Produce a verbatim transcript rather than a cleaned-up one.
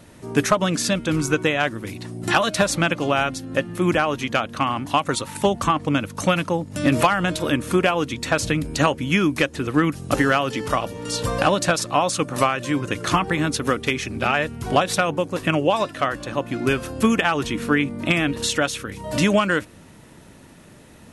the troubling symptoms that they aggravate. Allotest Medical Labs at food allergy dot com offers a full complement of clinical, environmental, and food allergy testing to help you get to the root of your allergy problems. Allotest also provides you with a comprehensive rotation diet, lifestyle booklet, and a wallet card to help you live food allergy-free and stress-free. Do you wonder if